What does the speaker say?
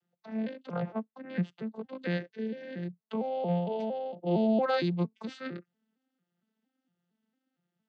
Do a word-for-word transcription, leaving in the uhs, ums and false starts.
えっと、大学院ってことで、えっと、ライブックス